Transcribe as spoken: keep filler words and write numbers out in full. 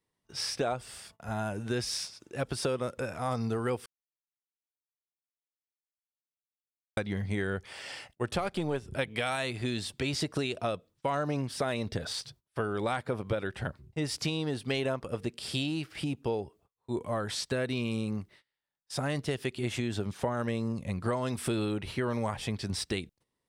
stuff. Uh, this episode on the Real Glad you're here. We're talking with a guy who's basically a farming scientist, for lack of a better term. His team is made up of the key people who are studying scientific issues in farming and growing food here in Washington State.